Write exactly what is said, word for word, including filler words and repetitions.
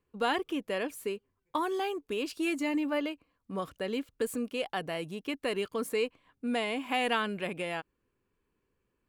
بار کی طرف سے آن لائن پیش کیے جانے والے مختلف قسم کے ادائیگی کے طریقوں سے میں حیران رہ گیا۔